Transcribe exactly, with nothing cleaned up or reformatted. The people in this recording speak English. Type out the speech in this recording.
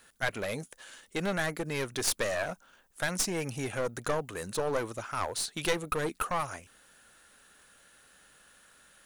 At length, in an agony of despair, fancying he heard the goblins all over the house, he gave a great cry.